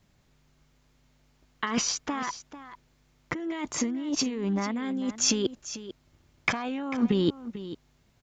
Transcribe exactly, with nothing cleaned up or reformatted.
明日、くがつにじゅうしちにち、火曜日。